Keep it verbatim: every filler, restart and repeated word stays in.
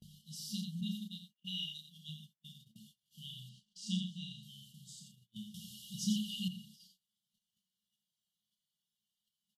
a significant pain coming from something or from someone. It's not peace.